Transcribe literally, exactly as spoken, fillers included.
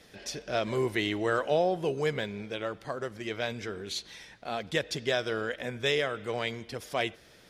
Uh, movie where all the women that are part of the Avengers uh, get together and they are going to fight